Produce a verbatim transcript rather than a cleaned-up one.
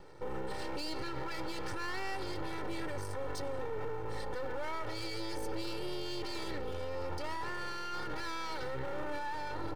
Even when you're crying, you're beautiful too. The world is beating you down and around.